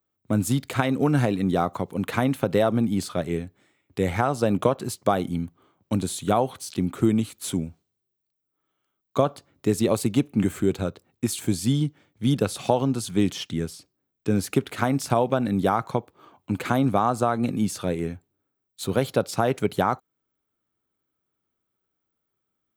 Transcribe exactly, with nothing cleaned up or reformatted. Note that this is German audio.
Man sieht kein Unheil in Jakob und kein Verderben in Israel. Der Herr, sein Gott, ist bei ihm, und es jauchzt dem König zu. Gott, der sie aus Ägypten geführt hat, ist für sie wie das Horn des Wildstiers. Denn es gibt kein Zaubern in Jakob und kein Wahrsagen in Israel. Zu rechter Zeit wird Jakob